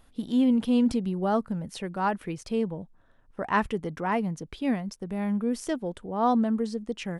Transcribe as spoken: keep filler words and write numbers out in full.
He even came to be welcome at Sir Godfrey's table, for after the dragon's appearance the Baron grew civil to all members of the church.